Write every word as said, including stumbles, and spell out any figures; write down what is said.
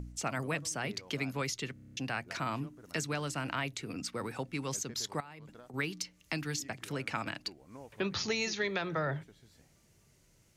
It's on our website, giving voice to depression dot com, as well as on iTunes, where we hope you will subscribe, rate, and respectfully comment. And please remember,